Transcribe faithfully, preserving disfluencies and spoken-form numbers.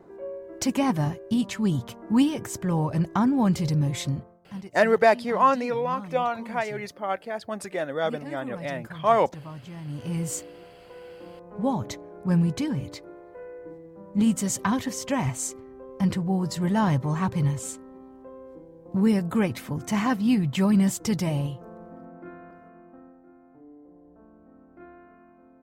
Together, each week, we explore an unwanted emotion. And, and we're back here on the Locked On Coyotes podcast. Once again, Robin, Yanyo, and Carl. The of our journey is what, when we do it, leads us out of stress and towards reliable happiness. We're grateful to have you join us today.